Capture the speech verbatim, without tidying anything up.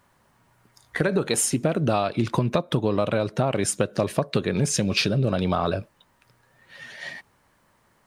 Credo che si perda il contatto con la realtà rispetto al fatto che noi stiamo uccidendo un animale.